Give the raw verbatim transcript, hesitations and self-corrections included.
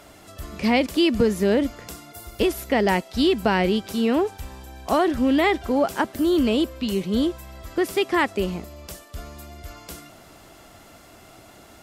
घर की बुजुर्ग इस कला की बारीकियों और हुनर को अपनी नई पीढ़ी को सिखाते हैं।